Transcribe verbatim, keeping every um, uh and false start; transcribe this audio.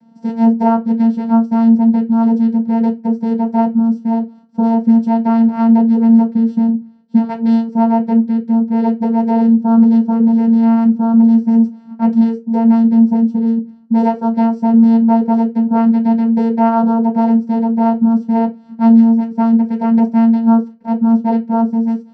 Students the application of science and technology to predict the state of the atmosphere for a future time and a given location. Human beings have attempted to predict the weather informally for millennia and formally since at least the nineteenth century. Weather forecasts are made by collecting quantitative data about the current state of the atmosphere and using scientific understanding of atmospheric processes.